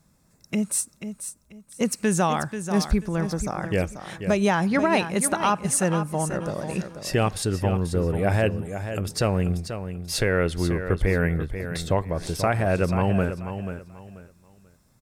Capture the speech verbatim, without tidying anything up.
It's it's it's it's bizarre. It's bizarre. Those people are bizarre. Yeah. yeah. But yeah, you're but right. Yeah, it's, you're the right. it's the opposite of vulnerability. vulnerability. It's the opposite of vulnerability. I had I was telling, I was telling Sarah as we were preparing, preparing to, to talk about this. I had a moment.